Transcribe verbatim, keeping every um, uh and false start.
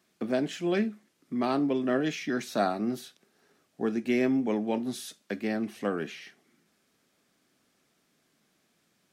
Eventually, man will nourish your sands, where the game will once again flourish.